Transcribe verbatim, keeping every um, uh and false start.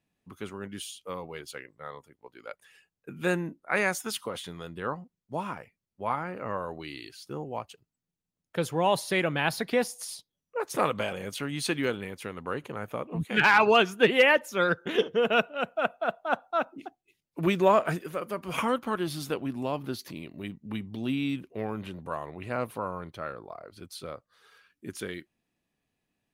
because we're going to do, oh, wait a second. I don't think we'll do that. Then I asked this question then, Daryl, why? Why are we still watching? Because we're all sadomasochists? That's not a bad answer. You said you had an answer in the break, and I thought, okay. That was the answer. we love the, the hard part is, is that we love this team. We we bleed orange and brown. We have for our entire lives. It's a, it's a